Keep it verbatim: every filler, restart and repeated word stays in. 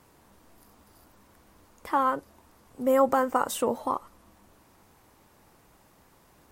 他没有办法说话。